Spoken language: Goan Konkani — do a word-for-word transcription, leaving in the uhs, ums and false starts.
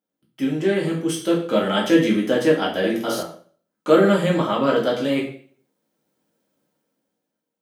मृत्युंजय हें पुस्तक कर्णाच्या जिविताचेर आदारीत आसा. कर्ण हें महाभारतांतलें एक